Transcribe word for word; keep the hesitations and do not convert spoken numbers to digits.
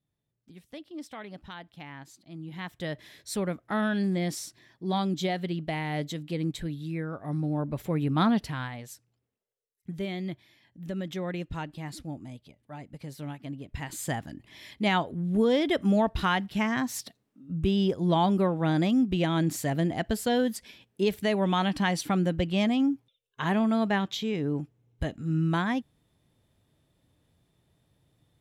you're thinking of starting a podcast and you have to sort of earn this longevity badge of getting to a year or more before you monetize, then the majority of podcasts won't make it, right? Because they're not going to get past seven. Now, would more podcasts be longer running beyond seven episodes if they were monetized from the beginning? I don't know about you, but my